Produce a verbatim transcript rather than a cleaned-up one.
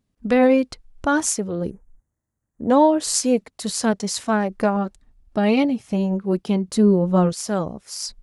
bear it passively, nor seek to satisfy God by anything we can do of ourselves.